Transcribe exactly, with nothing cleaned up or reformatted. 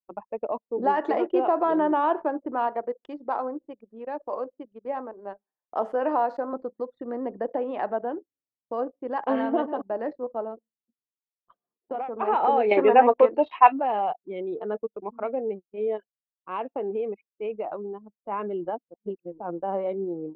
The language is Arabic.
فباحتاج أخرج لأ وكده، تلاقيكِ طبعًا أنا فيعني عارفة أنتِ ما عجبتكيش بقى وأنتِ كبيرة، فقُلتِ تجيبيها من قصيرها عشان ما تطلبش منِّك ده تاني أبدًا، فقُلتِ لأ أنا أعملها ببلاش وخلاص. عشان ما بصراحة آه، يطلبش يعني أنا ما منِّك كده. كنتش حابة يعني أنا كنت إمم. مُحرَجة إن هي عارفة إن هي محتاجة أوي إنها تعمل ده، بس هي كانت عندها يعني